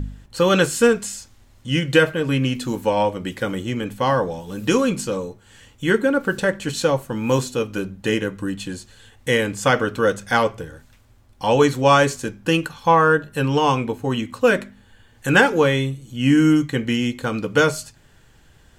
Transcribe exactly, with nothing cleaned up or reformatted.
So in a sense, you definitely need to evolve and become a human firewall. In doing so, you're going to protect yourself from most of the data breaches and cyber threats out there. Always wise to think hard and long before you click, and that way you can become the best